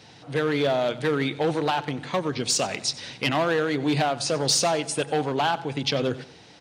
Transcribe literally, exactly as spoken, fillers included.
very, uh, very overlapping coverage of sites. In our area, we have several sites that overlap with each other.